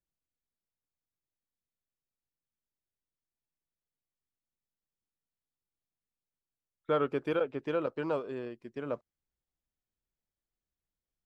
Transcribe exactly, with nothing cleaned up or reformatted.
Claro, que tira, que tira la pierna, eh, que tira la